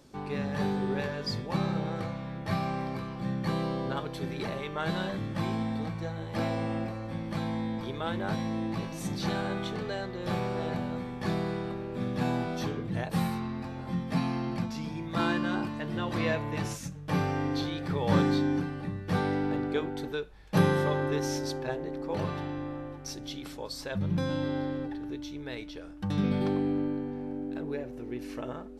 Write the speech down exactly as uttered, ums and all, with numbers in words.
Together as one. Now to the A minor, people die. E minor, it's time to land it. To F, D minor, and now we have this G chord. And go to the, from this suspended chord, it's a G four seven, to the G major. And we have the refrain.